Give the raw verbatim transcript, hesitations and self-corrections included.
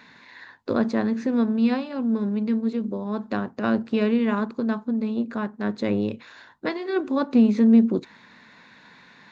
तो अचानक से मम्मी आई और मम्मी ने मुझे बहुत डाँटा कि अरे रात को नाखून नहीं काटना चाहिए। मैंने ना बहुत रीज़न भी पूछा